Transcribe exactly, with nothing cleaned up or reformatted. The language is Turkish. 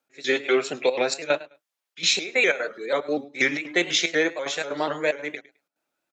ediyorsun. Dolayısıyla bir şey de yaratıyor. Ya bu birlikte bir şeyleri başarmanın verdiği bir